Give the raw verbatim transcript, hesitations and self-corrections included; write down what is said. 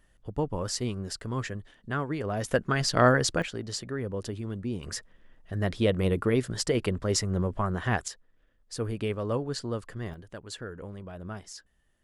Opopo, seeing this commotion, now realized that mice are especially disagreeable to human beings, and that he had made a grave mistake in placing them upon the hats, so he gave a low whistle of command that was heard only by the mice.